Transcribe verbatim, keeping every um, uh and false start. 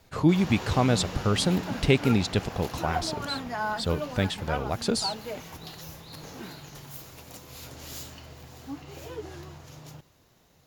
who you become as a person taking these difficult classes. So thanks for that, Alexis.